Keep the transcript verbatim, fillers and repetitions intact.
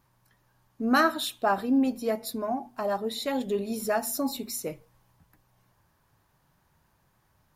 Marge part immédiatement à la recherche de Lisa sans succès.